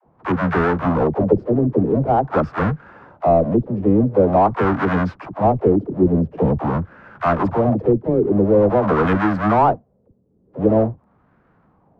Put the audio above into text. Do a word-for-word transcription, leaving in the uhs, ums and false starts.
Hidden doors being open, but someone from Impact Wrestling, uh, Mickey James, the knockout women's, knockout women's champion, uh, is going to take part in the Royal Rumble. And it is not, you know,